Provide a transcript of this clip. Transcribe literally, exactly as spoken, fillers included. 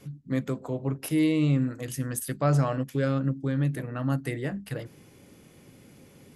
Me tocó porque el semestre pasado no pude, no pude meter una materia que era